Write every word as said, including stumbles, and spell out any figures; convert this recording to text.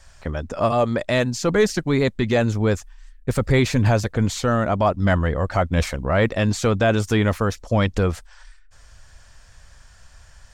Um, and so basically it begins with if a patient has a concern about memory or cognition, right? And so that is the you know, first point of